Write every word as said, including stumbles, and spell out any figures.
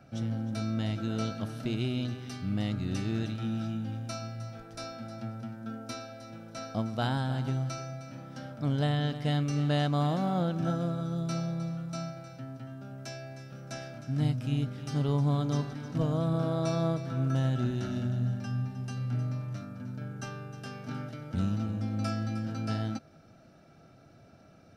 Csend megöl, a fény megőrít. A vágyak a lelkembe marnak, neki rohanok vakmerő.